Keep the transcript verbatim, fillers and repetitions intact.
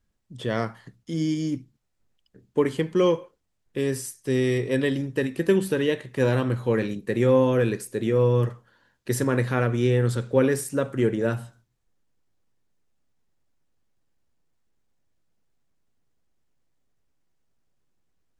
Ya. Y, por ejemplo, este, en el interior, ¿qué te gustaría que quedara mejor? ¿El interior, el exterior? ¿Que se manejara bien? O sea, ¿cuál es la prioridad?